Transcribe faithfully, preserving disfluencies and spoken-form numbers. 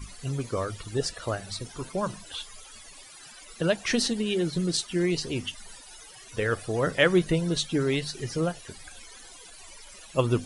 in regard to this class of performers. Electricity is a mysterious agent. Therefore, everything mysterious is electric. Of the